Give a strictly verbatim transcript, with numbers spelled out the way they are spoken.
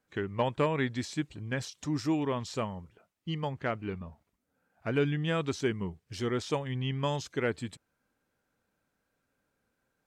que mentor et disciple naissent toujours ensemble, immanquablement. À la lumière de ces mots, je ressens une immense gratitude.